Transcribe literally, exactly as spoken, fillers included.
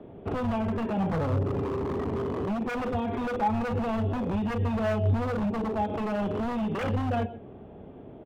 దాటితే కనపడదు. ఇంకొన్ని పార్టీలు కాంగ్రెస్ కావచ్చు, బీజేపీ కావచ్చు, ఇంకొక పార్టీ కావచ్చు, ఈ దేశం దాటి